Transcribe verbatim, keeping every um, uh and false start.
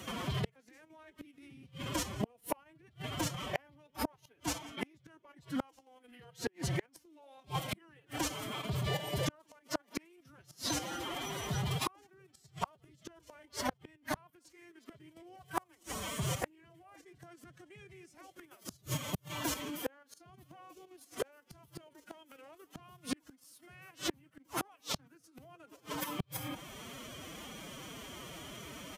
Because the N Y P D will find it and will crush it. These dirt bikes do not belong in New York City. It's against the law, period. Dirt bikes are dangerous. Hundreds of these dirt bikes have been confiscated. There's going to be more coming. And you know why? Because the community is helping us. There are some problems that are tough to overcome, but there are other problems you can smash and you can crush, and this is one of them.